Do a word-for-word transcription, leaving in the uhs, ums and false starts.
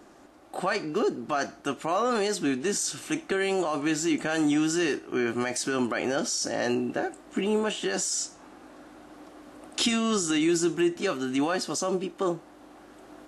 quite good, but the problem is with this flickering, obviously you can't use it with maximum brightness, and that pretty much just kills the usability of the device for some people.